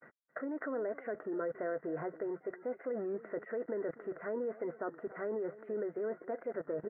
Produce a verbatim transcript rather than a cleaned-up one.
Clinical electrochemotherapy has been successfully used for treatment of cutaneous and subcutaneous tumors irrespective of their